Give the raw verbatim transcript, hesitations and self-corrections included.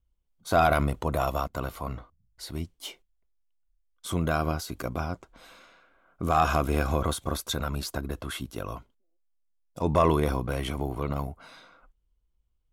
Sára mi podává telefon. Sviť. Sundává si kabát, váhavě ho rozprostře na místa, kde tuší tělo. Obaluje ho béžovou vlnou.